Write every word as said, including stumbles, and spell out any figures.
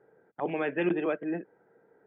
هم ما زالوا دلوقتي